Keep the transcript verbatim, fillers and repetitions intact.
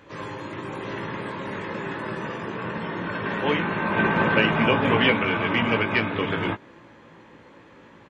Hoy, veintidós de noviembre de mil novecientos setenta.